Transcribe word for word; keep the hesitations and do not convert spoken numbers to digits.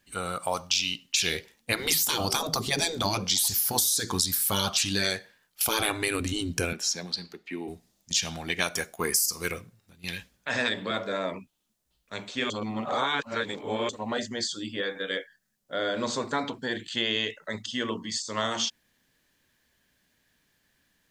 eh, oggi c'è. E mi stavo tanto chiedendo oggi se fosse così facile fare a meno di internet. Siamo sempre più, diciamo, legati a questo, vero Daniele? Eh, guarda, anch'io sono non ho mai smesso di chiedere, eh, non soltanto perché anch'io l'ho visto nascere